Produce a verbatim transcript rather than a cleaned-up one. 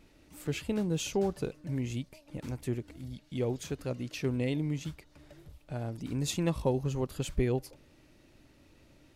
verschillende soorten muziek. Je hebt natuurlijk Joodse traditionele muziek, uh, die in de synagoges wordt gespeeld.